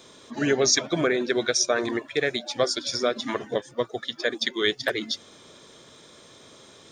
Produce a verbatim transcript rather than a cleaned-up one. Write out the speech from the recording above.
Ubuyobozi bw'umurenge bugasanga imipira ari ikibazo kizakemurwa vuba kuko icyari kigoye cyari iki.